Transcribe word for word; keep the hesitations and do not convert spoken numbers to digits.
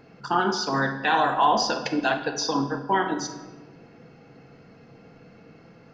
consort, Deller also conducted some performances.